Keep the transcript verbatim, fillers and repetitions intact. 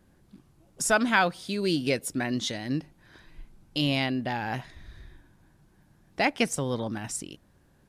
somehow Huey gets mentioned, and uh, that gets a little messy.